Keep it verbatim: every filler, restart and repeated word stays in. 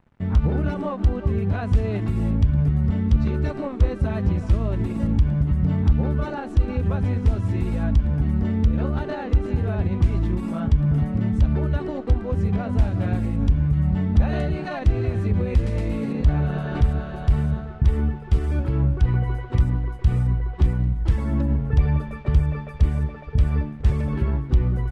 Akula mofuti gazeti uchite kumvesa chisoni akuvala silipa sizosiyana leo adalisirwa limbichuma sakuna kukumbusika zakale kale likadilizibwerera